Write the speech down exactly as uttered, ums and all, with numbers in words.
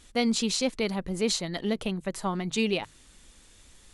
Then she shifted her position, looking for Tom and Julia.